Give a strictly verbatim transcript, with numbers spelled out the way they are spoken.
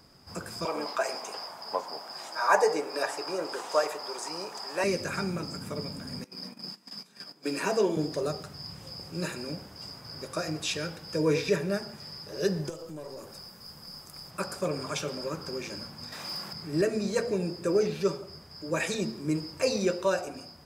أكثر من قائمتين. مظبوط. عدد الناخبين بالطائفة الدرزية لا يتحمل أكثر من قائمتين. من هذا المنطلق نحن بقائمة الشاب توجهنا عدة مرات، أكثر من عشر مرات توجهنا. لم يكن توجه وحيد من أي قائمة